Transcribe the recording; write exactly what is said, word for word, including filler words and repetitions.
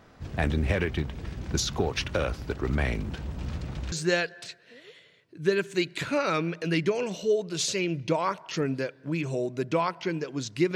and inherited the scorched earth that remained. That, that if they come and they don't hold the same doctrine that we hold, the doctrine that was given